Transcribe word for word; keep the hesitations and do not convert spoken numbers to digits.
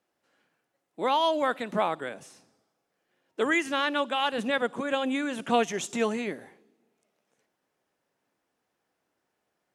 We're all work in progress. The reason I know God has never quit on you is because you're still here.